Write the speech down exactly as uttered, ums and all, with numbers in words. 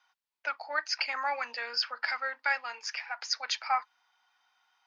The quartz camera windows were covered by lens caps which pocket